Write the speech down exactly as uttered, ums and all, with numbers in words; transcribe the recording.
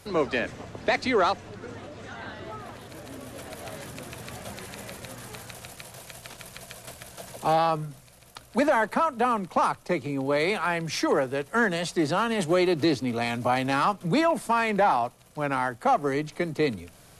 moved in. Back to you, Ralph. Um, with our countdown clock ticking away, I'm sure that Ernest is on his way to Disneyland by now. We'll find out when our coverage continues.